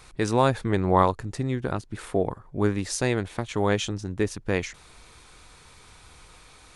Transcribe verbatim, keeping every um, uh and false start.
His life, meanwhile, continued as before, with the same infatuations and dissipation.